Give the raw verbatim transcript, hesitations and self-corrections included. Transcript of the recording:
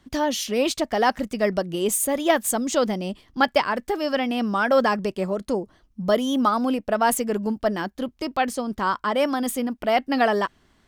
ಇಂಥ ಶ್ರೇಷ್ಠ ಕಲಾಕೃತಿಗಳ್ ಬಗ್ಗೆ ಸರ್ಯಾದ್ ಸಂಶೋಧನೆ ಮತ್ತೆ ಅರ್ಥವಿವರಣೆ ಮಾಡೋದಾಗ್ಬೇಕೇ ಹೊರ್ತು ಬರೀ ಮಾಮೂಲಿ ಪ್ರವಾಸಿಗ್ರ ಗುಂಪನ್ನ ತೃಪ್ತಿಪಡ್ಸೋಂಥ ಅರೆಮನಸ್ಸಿನ ಪ್ರಯತ್ನಗಳಲ್ಲ.